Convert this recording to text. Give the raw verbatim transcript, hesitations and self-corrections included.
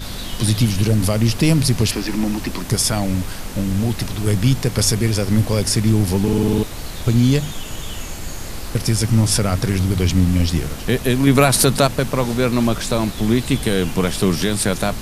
positivos durante vários tempos e depois fazer uma multiplicação, um múltiplo do EBITDA para saber exatamente qual é que seria o valor da companhia. Certeza que não será três vírgula dois mil milhões de euros. Livrar-se da TAP é para o Governo uma questão política, por esta urgência, a TAP